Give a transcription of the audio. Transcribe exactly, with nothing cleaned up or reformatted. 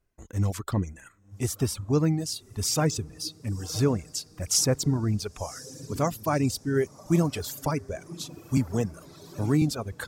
and overcoming them. It's this willingness, decisiveness, and resilience that sets Marines apart. With our fighting spirit, we don't just fight battles, we win them. Marines are the